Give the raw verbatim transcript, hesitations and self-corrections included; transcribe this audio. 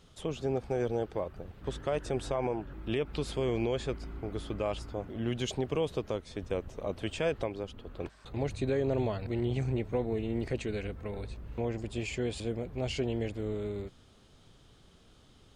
Осужденных, наверное, платные. Пускай тем самым лепту свою вносят в государство. Люди ж не просто так сидят, отвечают там за что-то. Может, еда и нормально. Не ел, не пробовал и не хочу даже пробовать. Может быть, еще есть отношения между